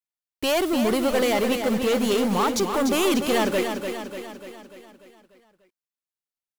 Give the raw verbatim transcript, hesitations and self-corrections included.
தேர்வு முடிவுகளை அறிவிக்கும் தேதியை மாற்றிக்கொண்டே இருக்கிறார்கள்.